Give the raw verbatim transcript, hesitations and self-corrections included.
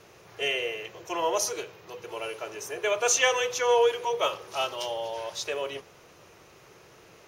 えー、このまますぐ乗ってもらえる感じですね。で私あの一応オイル交換あのしております。